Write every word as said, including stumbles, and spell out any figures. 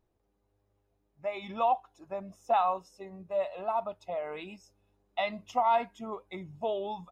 They locked themselves in their laboratories and tried to evolve